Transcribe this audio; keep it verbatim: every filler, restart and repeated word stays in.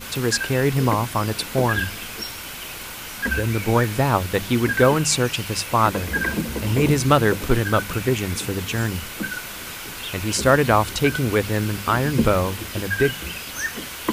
Cerberus carried him off on its horn. Then the boy vowed that he would go in search of his father, and made his mother put him up provisions for the journey. And he started off taking with him an iron bow and a big